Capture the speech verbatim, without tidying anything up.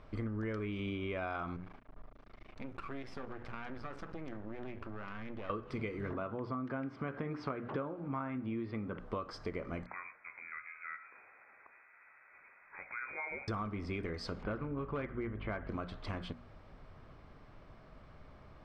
you can really um, increase over time. It's not something you really grind out to get your levels on gunsmithing, so I don't mind using the books to get my zombies either, so it doesn't look like we've attracted much attention.